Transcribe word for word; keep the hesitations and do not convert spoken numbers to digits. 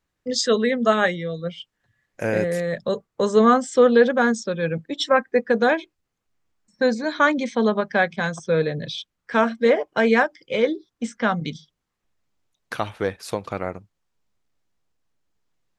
Yapmış olayım daha iyi olur. Evet. Ee, o, o zaman soruları ben soruyorum. Üç vakte kadar sözü hangi fala bakarken söylenir? Kahve, ayak, el, iskambil. Kahve son kararım.